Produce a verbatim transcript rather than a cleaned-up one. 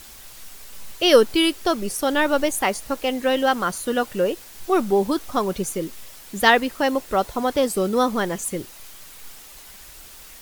এই অতিৰিক্ত বিছনাৰ বাবে স্বাস্থ্য কেন্দ্ৰই লোৱা মাচুলক লৈ মোৰ বহুত খং উঠিছিল যাৰ বিষয়ে মোক প্ৰথমতে জনোৱা হোৱা নাছিল।